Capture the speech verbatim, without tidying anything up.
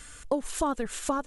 Oh, Father, Father.